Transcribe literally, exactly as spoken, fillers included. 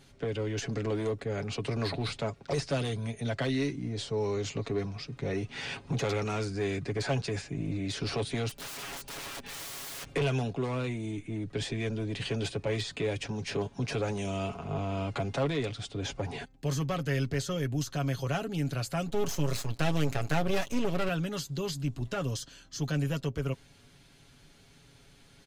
pero yo siempre lo digo que a nosotros nos gusta estar en, en la calle y eso es lo que vemos, que hay muchas ganas de, de que Sánchez y sus socios en la Moncloa y, y presidiendo y dirigiendo este país que ha hecho mucho, mucho daño a, a Cantabria y al resto de España. Por su parte, el P S O E busca mejorar, mientras tanto, su resultado en Cantabria y lograr al menos dos diputados. Su candidato Pedro